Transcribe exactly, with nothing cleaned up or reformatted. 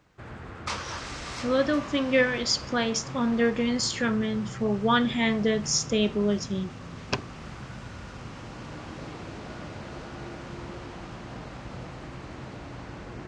The little finger is placed under the instrument for one-handed stability.